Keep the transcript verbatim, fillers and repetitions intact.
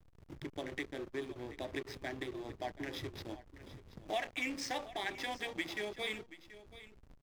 की political will हो, public spending हो, पार्टनरशिप्स हो, और इन सब पांचों जो विषयों को इन विषयों को इन